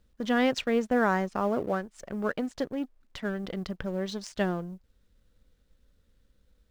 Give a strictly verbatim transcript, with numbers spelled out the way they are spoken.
The giants raised their eyes all at once and were instantly turned into pillars of stone.